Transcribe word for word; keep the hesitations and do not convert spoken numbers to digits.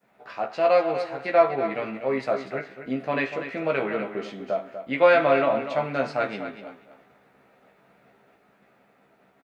가짜라고 사기라고 이런 허위사실을 인터넷 쇼핑몰에 올려놓고 있습니다. 이거야말로 엄청난 사기입니다.